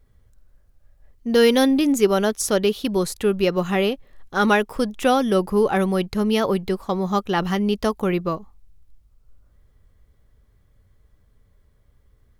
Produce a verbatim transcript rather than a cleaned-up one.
দৈনন্দিন জীৱনত স্বদেশী বস্তুৰ ব্যৱহাৰে আমাৰ ক্ষুদ্ৰ, লঘূ আৰু মধ্যমীয়া উদ্যোগসমূহক লাভান্বিত কৰিব।